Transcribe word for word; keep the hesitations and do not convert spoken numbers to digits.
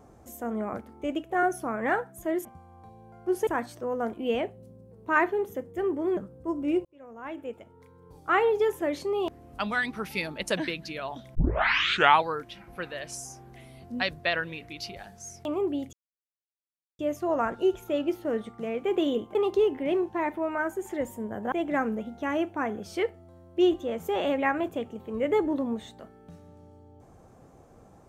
sanıyorduk dedikten sonra sarı bu saçlı olan üye parfüm sıktım, bunun bu büyük bir olay dedi. Ayrıca sarışın üye I'm wearing perfume. It's a big deal. Showered for this. I better meet B T S. B T S olan ilk sevgi sözcükleri de değil. iki bin iki Grammy performansı sırasında da Instagram'da hikaye paylaşıp B T S'e evlenme teklifinde de bulunmuştu.